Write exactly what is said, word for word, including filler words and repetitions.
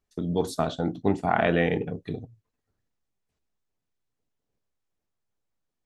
في البورصة عشان تكون فعالة يعني أو كده.